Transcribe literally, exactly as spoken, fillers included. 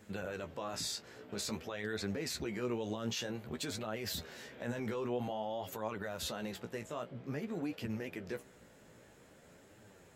in a bus with some players and basically go to a luncheon, which is nice, and then go to a mall for autograph signings. But they thought maybe we can make a difference